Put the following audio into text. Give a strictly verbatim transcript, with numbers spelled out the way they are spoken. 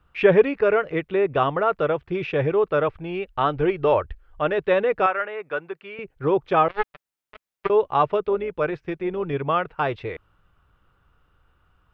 શહેરીકરણ એટલે ગામડા તરફથી શહેરો તરફની આંધળી દોટ અને તેને કારણે ગંદકી, રોગચાળો, આફતોની પરિસ્થિતિનું નિર્માણ થાય છે.